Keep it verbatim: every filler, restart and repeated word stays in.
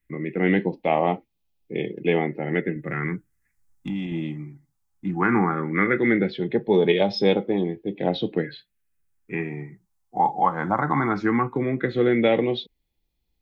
A mí también me costaba eh, levantarme temprano. Y, y bueno, una recomendación que podría hacerte en este caso, pues, eh, o, o es la recomendación más común que suelen darnos